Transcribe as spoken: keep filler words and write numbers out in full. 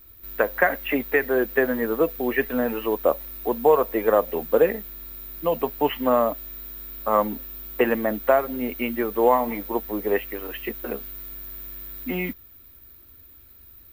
така, че и те да, те да ни дадат положителен резултат. Отборът игра добре, но допусна ам, елементарни индивидуални групови грешки в защита и